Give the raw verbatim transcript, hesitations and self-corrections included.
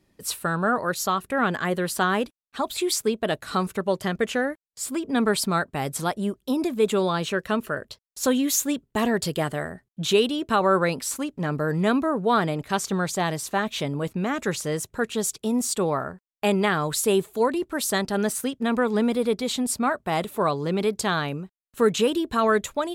It's firmer or softer on either side, helps you sleep at a comfortable temperature. Sleep Number smart beds let you individualize your comfort, so you sleep better together. J D Power ranks Sleep Number number one in customer satisfaction with mattresses purchased in-store. And now, save forty percent on the Sleep Number Limited Edition smart bed for a limited time. For J D Power twenty